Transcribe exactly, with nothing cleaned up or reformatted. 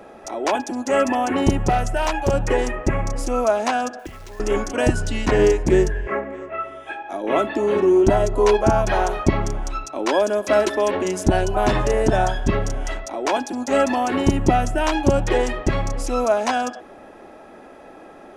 I want to get money past Dangote, so I help people impress Chideke. I want to rule like Obama. I wanna fight for peace like Mandela. I want to get money past Dangote, so I help